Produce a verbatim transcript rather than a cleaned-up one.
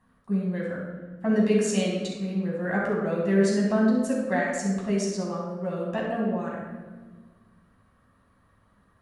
Green River. From the Big Sandy to Green River Upper Road, there is an abundance of grass in places along the road, but no water.